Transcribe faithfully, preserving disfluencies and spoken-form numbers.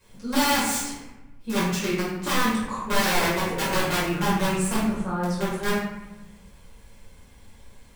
Lest he entreated, don't quarrel with everybody who may sympathize with them.